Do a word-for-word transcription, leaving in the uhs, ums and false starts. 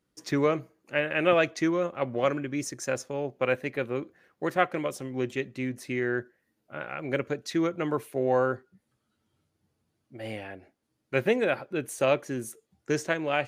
Tua, and, and I like Tua. I want him to be successful, but I think of the, we're talking about some legit dudes here. Uh, I'm going to put Tua at number four. Man, the thing that that sucks is this time last